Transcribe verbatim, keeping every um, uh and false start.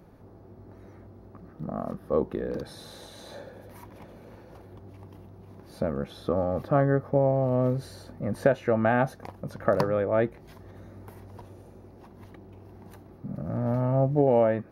Come on, focus. Sever Soul, Tiger Claws, Ancestral Mask. That's a card I really like. Oh boy.